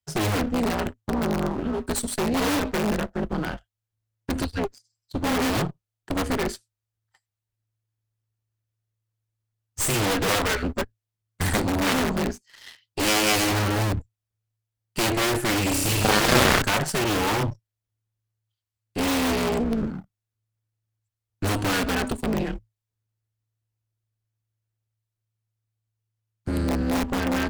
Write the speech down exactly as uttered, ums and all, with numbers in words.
olvidar todo lo que sucedió y aprender a perdonar. Entonces, supongo que tú prefieres. Sí, otra pregunta. Bueno, pues, eh, ¿qué preferís? ¿Estar en la cárcel o eh, no poder ver a tu familia? Mm, No poder ver a